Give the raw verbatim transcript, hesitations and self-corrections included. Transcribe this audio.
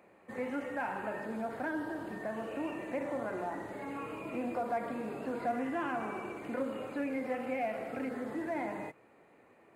Perustava il mio pranzo, che stavo tu per controllare. In cosa che tu sapevi, non so in esercito, preso diverso.